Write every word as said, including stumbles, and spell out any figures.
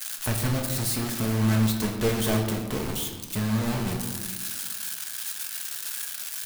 I cannot resist when you manage the doors out of doors, generally.